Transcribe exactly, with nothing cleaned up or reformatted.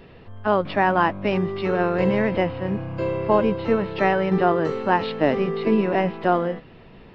Ultralight beams duo in iridescent, forty-two Australian dollars slash thirty-two U S dollars.